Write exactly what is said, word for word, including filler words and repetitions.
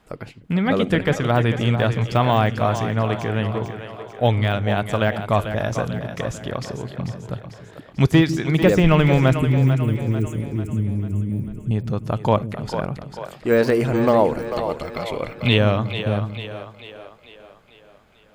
takaisin. Niin mäkin tykkäsin vähän siitä Intiasta, mutta samaan aikaan siinä oli kyllä niinku ongelmia, että se oli aika kapea se niinku keskiosuus. Mutta, mutta siis, mikä siinä oli mun mielestä niin tota korkeuserot. Joo, ja se ihan naurettava takasuora. Joo, joo.